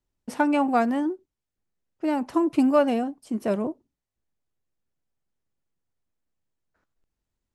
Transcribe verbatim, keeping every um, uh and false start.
상영관은 그냥 텅 빈 거네요, 진짜로.